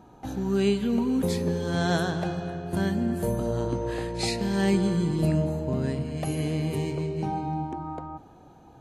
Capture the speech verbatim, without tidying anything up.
汇入这恩法山映